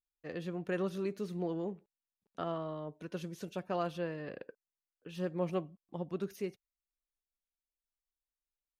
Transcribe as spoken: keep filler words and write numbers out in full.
že mu predĺžili tú zmluvu, uh, pretože by som čakala, že, že možno ho budú chcieť